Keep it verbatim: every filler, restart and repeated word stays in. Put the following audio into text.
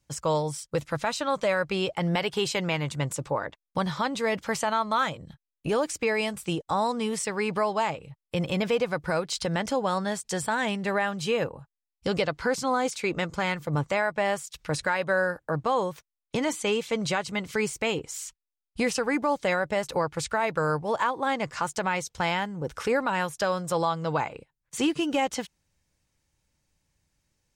Scholes with professional therapy and medication management support. one hundred percent online. You'll experience the all-new Cerebral Way, an innovative approach to mental wellness designed around you. You'll get a personalized treatment plan from a therapist, prescriber, or both in a safe and judgment-free space. Your Cerebral therapist or prescriber will outline a customized plan with clear milestones along the way, so you can get to